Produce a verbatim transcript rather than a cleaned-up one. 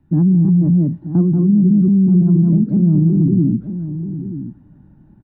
I'm not. I was in between. I was actually on leave.